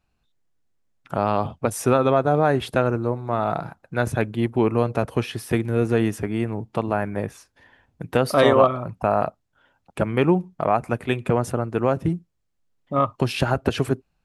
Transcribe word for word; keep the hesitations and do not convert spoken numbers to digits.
اه بس لا، ده بعدها بقى يشتغل اللي هم ناس هتجيبه، اللي هو انت هتخش السجن ده زي سجين وتطلع الناس. انت يا اسطى لا، ايوه. انت كمله، ابعت لك لينك مثلا دلوقتي، اه. خش حتى شوف